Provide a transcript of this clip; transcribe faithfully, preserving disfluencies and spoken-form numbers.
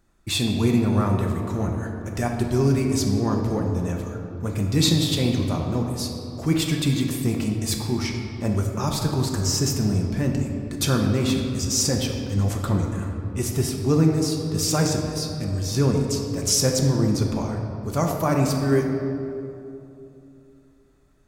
and waiting around every corner. Adaptability is more important than ever. When conditions change without notice, quick strategic thinking is crucial, and with obstacles consistently impending, determination is essential in overcoming them. It's this willingness, decisiveness, and resilience that sets Marines apart. With our fighting spirit,